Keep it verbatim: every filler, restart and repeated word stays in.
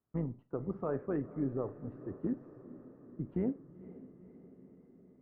Min kitabı sayfa iki yüz altmış sekiz. iki.